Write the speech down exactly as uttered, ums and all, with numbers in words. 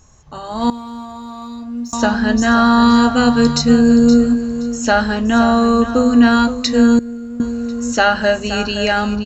Om Sahana Vavatu Sahano Bhunaktu Sahaviryam